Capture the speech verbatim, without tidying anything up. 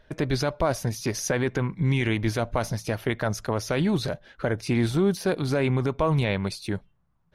Совета Безопасности с Советом мира и безопасности Африканского союза характеризуется взаимодополняемостью.